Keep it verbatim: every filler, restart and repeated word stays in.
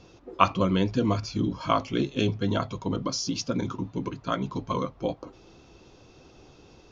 Attualmente Matthew Hartley è impegnato come bassista nel gruppo britannico power pop